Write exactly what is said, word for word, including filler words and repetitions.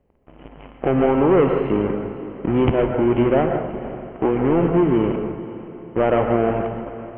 umuntu wese yinagurira ku nyumbu ye, barahunga.